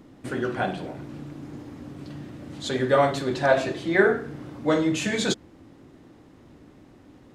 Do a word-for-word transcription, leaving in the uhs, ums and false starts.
for your pendulum. So you're going to attach it here. When you choose a